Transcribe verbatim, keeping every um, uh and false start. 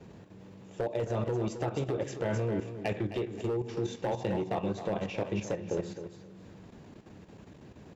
For example, we're starting to experiment with aggregate flow through stores and department stores and shopping centers.